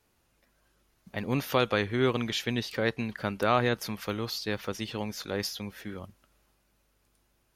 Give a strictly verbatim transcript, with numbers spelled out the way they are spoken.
Ein Unfall bei höheren Geschwindigkeiten kann daher zum Verlust der Versicherungsleistung führen.